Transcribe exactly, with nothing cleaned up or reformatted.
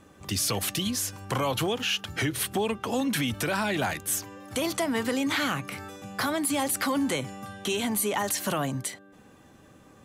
Die Softies, Bratwurst, Hüpfburg und weitere Highlights. Delta Möbel in Haag. Kommen Sie als Kunde, gehen Sie als Freund.